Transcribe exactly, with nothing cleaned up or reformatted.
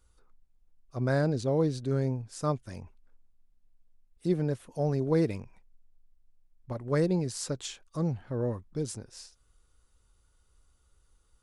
A man is always doing something, even if only waiting. But waiting is such unheroic business.